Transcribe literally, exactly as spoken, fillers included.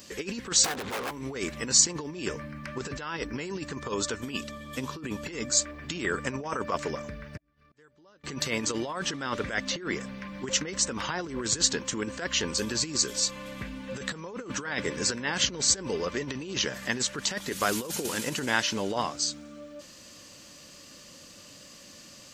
eighty percent of our own weight in a single meal, with a diet mainly composed of meat, including pigs, deer, and water buffalo. Their blood contains a large amount of bacteria, which makes them highly resistant to infections and diseases. The Komodo dragon is a national symbol of Indonesia and is protected by local and international laws.